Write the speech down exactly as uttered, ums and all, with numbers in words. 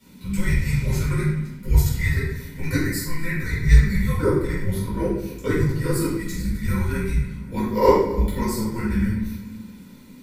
जो ये तीन पोस्ट मैंने पोस्ट किए थे उनका एक्सप्लेनेटरी ये वीडियो में आपके लिए पोस्ट कर रहा हूँ। आई होप कि यहाँ से आपकी चीजें क्लियर हो जाएगी। और आप थोड़ा सा पढ़ने में